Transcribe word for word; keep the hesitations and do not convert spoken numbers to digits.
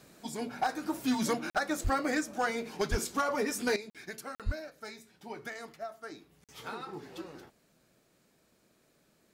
I can confuse him, I can scramble his brain, or just scramble his name and turn Mad Face to a damn cafe. Huh?